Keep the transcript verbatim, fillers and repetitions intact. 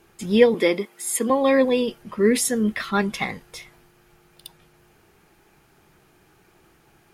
Yielded similarly gruesome content.